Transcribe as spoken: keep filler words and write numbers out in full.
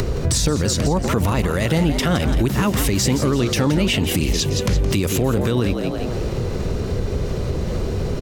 service, or provider at any time without facing early termination fees. The affordability